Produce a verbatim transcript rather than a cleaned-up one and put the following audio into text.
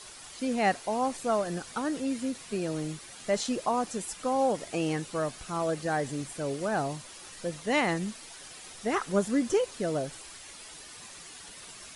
She had also an uneasy feeling that she ought to scold Anne for apologizing so well, but then that was ridiculous.